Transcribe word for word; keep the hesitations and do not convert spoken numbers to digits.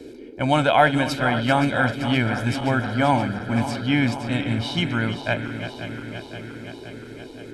And one of the arguments for a young earth view is this word yom, when it's used in, in Hebrew, uh,